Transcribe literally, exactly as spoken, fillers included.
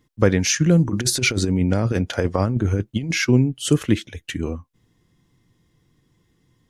Bei den Schülern buddhistischer Seminare in Taiwan gehört Yin Shun zur Pflichtlektüre.